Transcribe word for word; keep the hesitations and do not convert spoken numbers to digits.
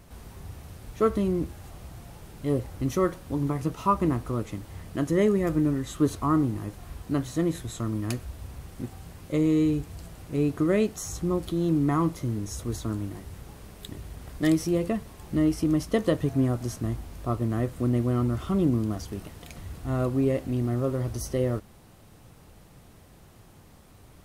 Short thing, uh, in short, welcome back to Pocket Knife Collection. Now today we have another Swiss Army knife, not just any Swiss Army knife, a a Great Smoky Mountains Swiss Army knife. Now you see, I got, now you see, my stepdad picked me up this knife, pocket knife, when they went on their honeymoon last weekend. Uh, we, me and my brother had to stay out.